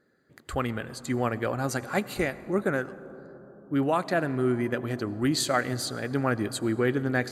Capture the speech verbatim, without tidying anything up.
twenty minutes. Do you want to go? And I was like, I can't. We're going to, we walked out a movie that we had to restart instantly. I didn't want to do it. So we waited the next